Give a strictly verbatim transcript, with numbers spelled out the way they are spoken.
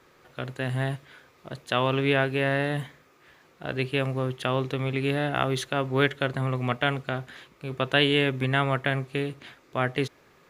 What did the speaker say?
करते हैं। और चावल भी आ गया है, देखिए हमको चावल तो मिल गया है। अब इसका वेट करते हैं हम लोग मटन का, क्योंकि पता ही है बिना मटन के पार्टी